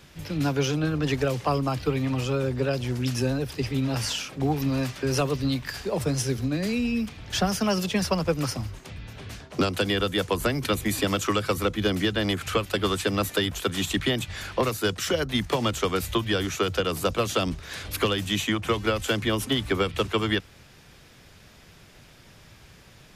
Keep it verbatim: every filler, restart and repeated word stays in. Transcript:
Na wyżyny będzie grał Palma, który nie może grać w lidze. W tej chwili nasz główny zawodnik ofensywny i szanse na zwycięstwo na pewno są. Na antenie Radia Poznań transmisja meczu Lecha z Rapidem Wiedeń w czwartek od osiemnastej czterdzieści pięć oraz przed i pomeczowe studia. Już teraz zapraszam. Z kolei dziś i jutro gra Champions League we wtorkowy wieczór.